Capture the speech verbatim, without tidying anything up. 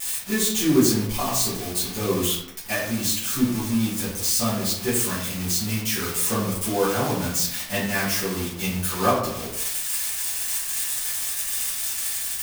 This too is impossible to those, at least, who believe that the sun is different in its nature from the four elements and naturally incorruptible.